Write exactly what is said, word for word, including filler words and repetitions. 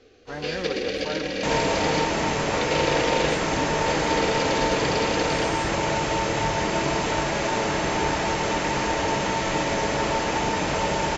Primarily a fire.